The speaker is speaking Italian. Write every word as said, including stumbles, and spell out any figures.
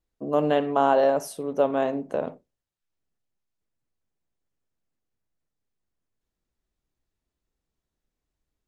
Non è male, assolutamente.